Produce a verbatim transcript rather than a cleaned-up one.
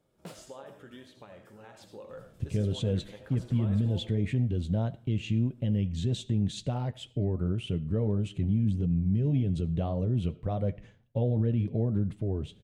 Slide produced by a glassblower. Takeda says if the administration does not issue an existing stocks order so growers can use the millions of dollars of product already ordered for